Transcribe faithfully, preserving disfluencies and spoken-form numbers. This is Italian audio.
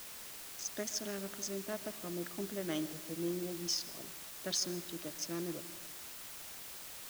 Spesso era rappresentata come il complemento femminile di Sol, personificazione del